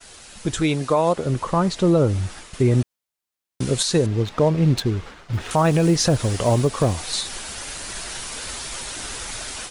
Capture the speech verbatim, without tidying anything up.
Between God and Christ alone, the indictment of sin was gone into and finally settled on the cross.